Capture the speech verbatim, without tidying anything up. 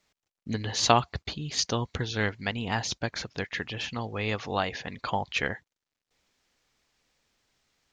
The Nausacpi still preserve many aspects of their traditional way of life and culture.